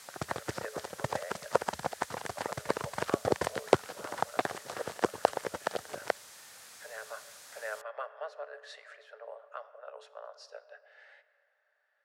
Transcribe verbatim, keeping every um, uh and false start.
För när jag var mamma som hade syfilis och ammorna då som man anställde.